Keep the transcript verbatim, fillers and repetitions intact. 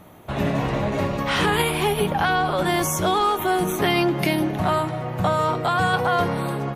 I hate all this overthinking. Oh, oh, oh, oh.